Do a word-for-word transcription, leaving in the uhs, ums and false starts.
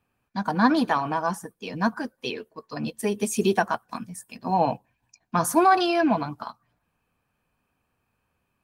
なんか涙を流すっていう、泣くっていうことについて知りたかったんですけど、まあその理由もなんか、